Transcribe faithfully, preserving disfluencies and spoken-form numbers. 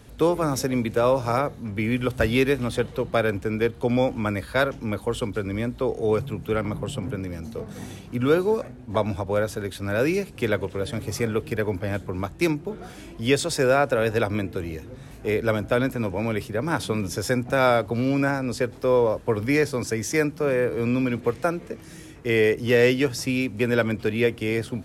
Todos van a ser invitados a vivir los talleres, ¿no es cierto?, para entender cómo manejar mejor su emprendimiento o estructurar mejor su emprendimiento. Y luego vamos a poder seleccionar a diez, que la Corporación G cien los quiere acompañar por más tiempo, y eso se da a través de las mentorías. Eh, lamentablemente no podemos elegir a más, son sesenta comunas, ¿no es cierto?, por diez son seiscientos, es un número importante, eh, y a ellos sí viene la mentoría, que es un